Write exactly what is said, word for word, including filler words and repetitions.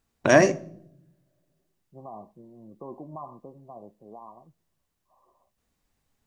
Đấy. Nhưng mà ừ, tôi cũng mong cái này được xảy ra lắm.